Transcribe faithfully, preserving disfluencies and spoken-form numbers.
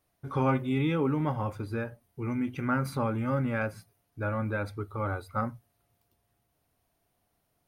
به کارگیری علوم حافظه، علومی که من سالیانی است در آن دست به کار هستم